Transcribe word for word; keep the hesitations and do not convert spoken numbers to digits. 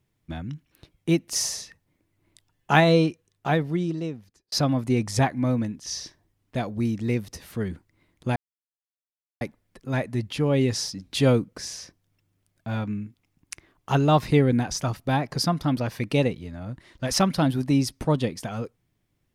man. It's I I relived some of the exact moments that we lived through, like like like the joyous jokes. Um, I love hearing that stuff back because sometimes I forget it. You know, like sometimes with these projects that are